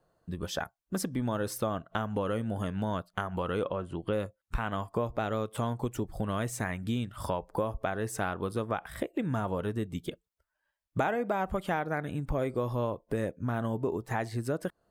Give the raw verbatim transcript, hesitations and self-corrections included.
باشن، مثل بیمارستان، انبارهای مهمات، انبارهای آذوقه، پناهگاه برای تانک و توپخونه‌های سنگین، خوابگاه برای سربازا و خیلی موارد دیگه. برای برپا کردن این پایگاه‌ها به منابع و تجهیزات